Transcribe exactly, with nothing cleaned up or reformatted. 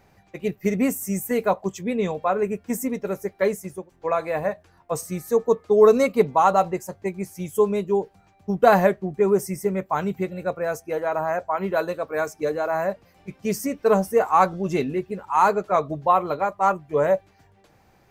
लेकिन फिर भी शीशे का कुछ भी नहीं हो पा रहा, लेकिन किसी भी तरह से कई शीशों को तोड़ा गया है। और शीशों को तोड़ने के बाद आप देख सकते हैं कि शीशों में जो टूटा है, टूटे हुए शीशे में पानी फेंकने का प्रयास किया जा रहा है, पानी डालने का प्रयास किया जा रहा है कि किसी तरह से आग बुझे, लेकिन आग का गुब्बार लगातार जो है